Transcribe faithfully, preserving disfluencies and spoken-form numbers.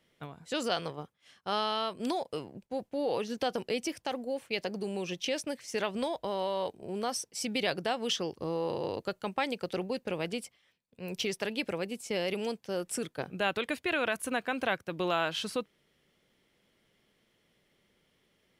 Все заново. А, но по, по результатам этих торгов, я так думаю, уже честных, все равно а, у нас Сибиряк, да, вышел а, как компания, которая будет проводить через торги проводить ремонт цирка. Да, только в первый раз цена контракта была шестьсот